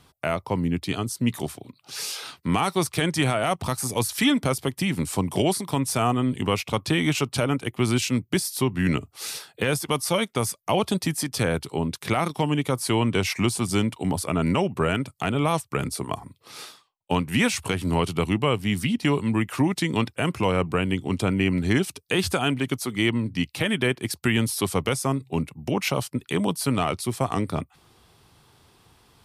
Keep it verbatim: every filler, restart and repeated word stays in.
R-Community ans Mikrofon. Markus kennt die H R-Praxis aus vielen Perspektiven, von großen Konzernen über strategische Talent Acquisition bis zur Bühne. Er ist überzeugt, dass Authentizität und klare Kommunikation der Schlüssel sind, um aus einer No-Brand eine Love-Brand zu machen. Und wir sprechen heute darüber, wie Video im Recruiting- und Employer-Branding-Unternehmen hilft, echte Einblicke zu geben, die Candidate Experience zu verbessern und Botschaften emotional zu verankern.